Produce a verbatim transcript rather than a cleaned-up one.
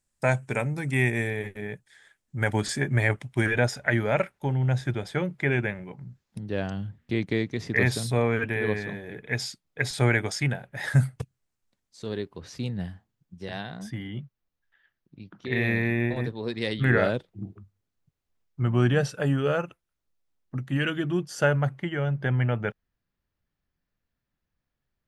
Estaba esperando que me, pusie- me pudieras ayudar con una situación que te tengo. Ya, ¿qué, qué, qué Es situación? ¿Qué te pasó? sobre, es, es sobre cocina. Sobre cocina. ¿Ya? Sí. ¿Y qué? ¿Cómo te Eh, podría Mira, ayudar? ¿me podrías ayudar? Porque yo creo que tú sabes más que yo en términos de